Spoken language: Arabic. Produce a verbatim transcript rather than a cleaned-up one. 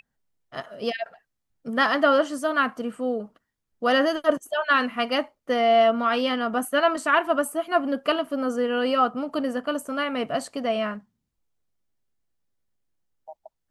آه، يعني لا، انت ما تقدرش تستغنى عن التليفون، ولا تقدر تستغنى عن حاجات آه، معينة. بس انا مش عارفة، بس احنا بنتكلم في النظريات، ممكن الذكاء الاصطناعي ما يبقاش كده يعني.